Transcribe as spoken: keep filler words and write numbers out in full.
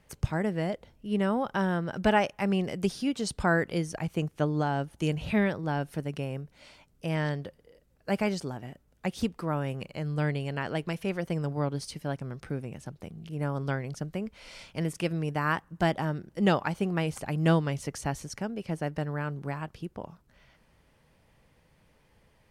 it's part of it, you know? Um, but I, I mean, the hugest part is, I think, the love, the inherent love for the game. And like, I just love it. I keep growing and learning. And I like, my favorite thing in the world is to feel like I'm improving at something, you know, and learning something. And it's given me that. But um, no, I think my, I know my success has come because I've been around rad people.